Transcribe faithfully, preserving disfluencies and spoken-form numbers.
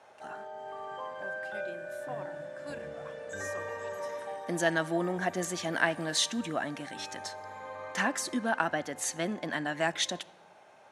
In seiner Wohnung hat er sich ein eigenes Studio eingerichtet. Tagsüber arbeitet Sven in einer Werkstatt